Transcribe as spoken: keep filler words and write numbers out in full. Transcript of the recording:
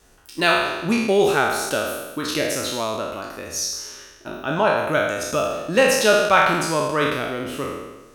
Now, we all have stuff which gets us riled up like this. I might regret this, but let's jump back into our breakout rooms for